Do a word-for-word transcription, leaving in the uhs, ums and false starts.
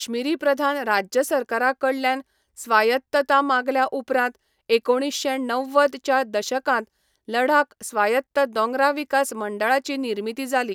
काश्मीरी प्रधान राज्य सरकारा कडल्यान स्वायत्तता मागल्या उपरांत एकुणीशें णव्वद च्या दशकांत लडाख स्वायत्त दोंगरा विकास मंडळाची निर्मिती जाली.